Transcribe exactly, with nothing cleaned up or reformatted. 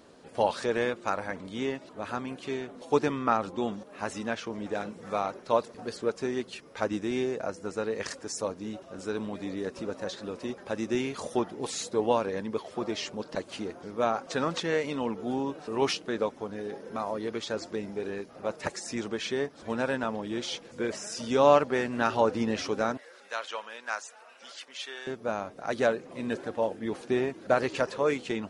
فاخر فرهنگیه و همین که خود مردم هزینه‌ش رو میدن و تئاتر به صورت یک پدیده از نظر اقتصادی، از نظر مدیریتی و تشکیلاتی پدیده خود استواره، یعنی به خودش متکیه و چنانچه این الگو رشد پیدا کنه، معایبش از بین بره و تکثیر بشه، هنر نمایش بسیار به نهادینه شدن در جامعه نزدیک میشه و اگر این اتفاق بیفته برکت هایی که این